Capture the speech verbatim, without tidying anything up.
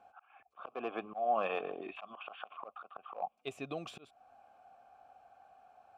très bel événement et, et ça marche à chaque fois très très fort. Et c'est donc ce